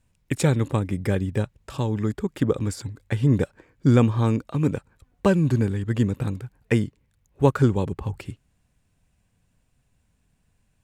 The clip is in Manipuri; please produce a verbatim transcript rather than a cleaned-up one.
ꯏꯆꯥꯅꯨꯄꯥꯒꯤ ꯒꯥꯔꯤꯗ ꯊꯥꯎ ꯂꯣꯏꯊꯣꯛꯈꯤꯕ ꯑꯃꯁꯨꯡ ꯑꯍꯤꯡꯗ ꯂꯝꯍꯥꯡ ꯑꯃꯗ ꯄꯟꯗꯨꯅ ꯂꯩꯕꯒꯤ ꯃꯇꯥꯡꯗ ꯑꯩ ꯋꯥꯈꯜ ꯋꯥꯕ ꯐꯥꯎꯈꯤ ꯫